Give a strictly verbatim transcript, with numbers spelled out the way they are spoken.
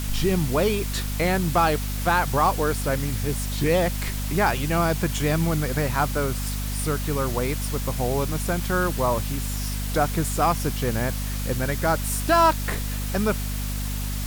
gym weight. And by fat bratwurst, I mean his chick. Yeah, you know, at the gym when they have those circular weights with the hole in the center, well, he stuck his sausage in it, and then it got stuck, and the